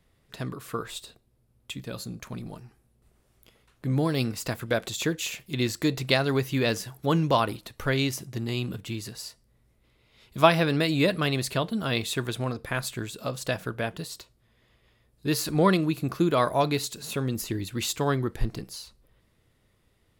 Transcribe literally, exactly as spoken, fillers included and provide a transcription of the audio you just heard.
September first, two thousand twenty-one. Good morning, Stafford Baptist Church. It is good to gather with you as one body to praise the name of Jesus. If I haven't met you yet, my name is Kelton. I serve as one of the pastors of Stafford Baptist. This morning we conclude our August sermon series, Restoring Repentance.